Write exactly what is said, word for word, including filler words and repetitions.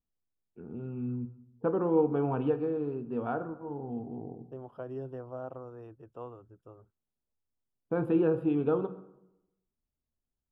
Mm, o sea, pero me mojaría que de barro. O Te mojarías de barro, de, de todo, de todo. sea, enseguida, si me cae uno.